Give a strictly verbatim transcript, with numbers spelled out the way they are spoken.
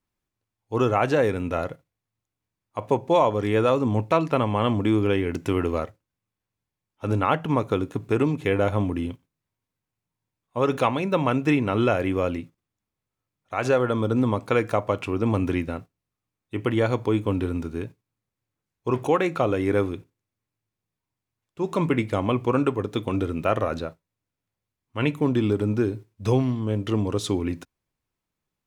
ஒரு ராஜா இருந்தார். அப்பப்போ அவர் ஏதாவது முட்டாள்தனமான முடிவுகளை எடுத்து விடுவார். அது நாட்டு மக்களுக்கு பெரும் கேடாக முடியும். அவருக்கு அமைந்த மந்திரி நல்ல அறிவாளி. ராஜாவிடமிருந்து மக்களை காப்பாற்றுவது மந்திரிதான். இப்படியாக போய்கொண்டிருந்தது. ஒரு கோடைக்கால இரவு. தூக்கம் பிடிக்காமல் புரண்டு படுத்து கொண்டிருந்தார் ராஜா. மணிக்கூண்டிலிருந்து தொம் என்று முரசு ஒலித்தது.